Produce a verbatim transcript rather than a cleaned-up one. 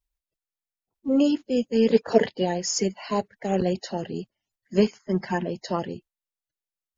Ni fydd eu recordiau sydd heb gael eu torri fyth yn cael eu torri.